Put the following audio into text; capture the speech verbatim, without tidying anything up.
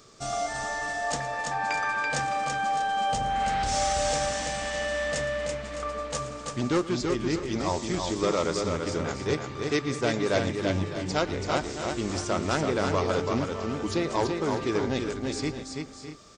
bin dört yüz elli bin altı yüz yılları arasındaki dönemde Tebriz'den gelen yüklerin İtalya'ya, Hindistan'dan gelen baharatın Kuzey Avrupa ülkelerine gitmesi